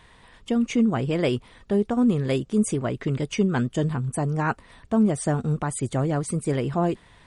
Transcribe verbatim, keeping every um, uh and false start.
將村圍起嚟，對多年嚟堅持維權嘅村民進行鎮壓。當日上午八時左右先至離開。